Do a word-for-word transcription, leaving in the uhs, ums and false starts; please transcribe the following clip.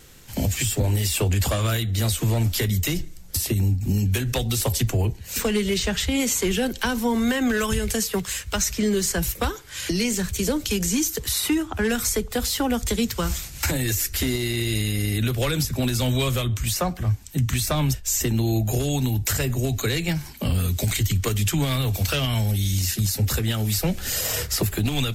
En plus, on est sur du travail bien souvent de qualité. C'est une, une belle porte de sortie pour eux. Il faut aller les chercher, ces jeunes, avant même l'orientation, parce qu'ils ne savent pas les artisans qui existent sur leur secteur, sur leur territoire. Et ce qui est le problème, c'est qu'on les envoie vers le plus simple. Et le plus simple, c'est nos gros, nos très gros collègues, euh, qu'on critique pas du tout. Hein. Au contraire, hein, ils, ils sont très bien où ils sont. Sauf que nous, on a